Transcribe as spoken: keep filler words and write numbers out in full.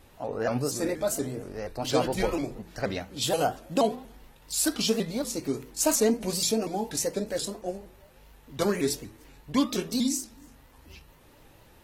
Ce n'est pas sérieux. Je retire le mot. Très bien. Voilà. Donc, ce que je veux dire, c'est que ça, c'est un positionnement que certaines personnes ont dans l'esprit. D'autres disent,